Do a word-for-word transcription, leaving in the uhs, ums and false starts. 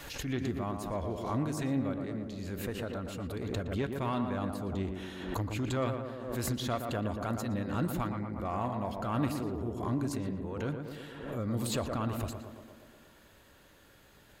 Stühle, die waren zwar hoch angesehen, weil eben diese Fächer dann schon so etabliert waren, während so die Computerwissenschaft ja noch ganz in den Anfängen war und auch gar nicht so hoch angesehen wurde. Man wusste ja auch gar nicht, was